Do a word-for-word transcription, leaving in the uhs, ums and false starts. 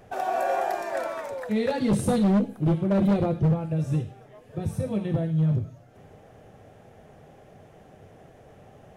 Era lyessanyu limulabye abantu bandaze bassebo ne bannyabo.